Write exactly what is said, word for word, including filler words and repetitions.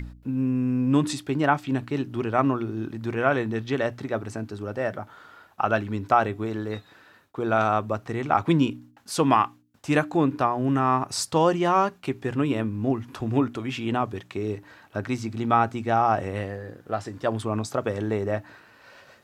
mh, non si spegnerà fino a che dureranno, durerà l'energia elettrica presente sulla Terra ad alimentare quelle, quella batteria là. Quindi insomma ti racconta una storia che per noi è molto molto vicina, perché la crisi climatica è, la sentiamo sulla nostra pelle ed è